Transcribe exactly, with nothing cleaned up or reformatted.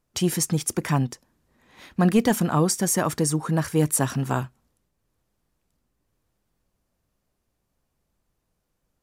Tief ist nichts bekannt. Man geht davon aus, dass er auf der Suche nach Wertsachen war.